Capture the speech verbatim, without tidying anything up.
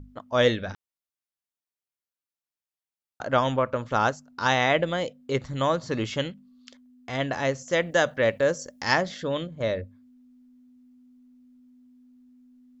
oil bag. Round bottom flask. I add my ethanol solution and I set the apparatus as shown here.